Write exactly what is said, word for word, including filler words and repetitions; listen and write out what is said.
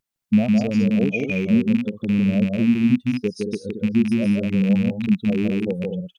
Nach seinem Ausscheiden aus der Kommunalpolitik setzte er diese Engagement zum Teil fort.